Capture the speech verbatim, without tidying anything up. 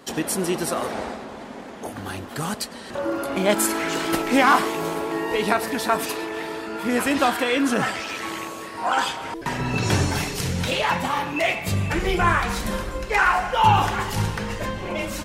Spitzen sieht es aus. Oh mein Gott. Jetzt. Ja, ich hab's geschafft. Wir sind auf der Insel. Her damit! Niemals! Ja, doch!